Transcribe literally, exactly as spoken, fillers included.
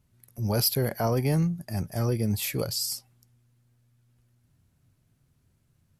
Wester Ellegan and Ellegan Schuess.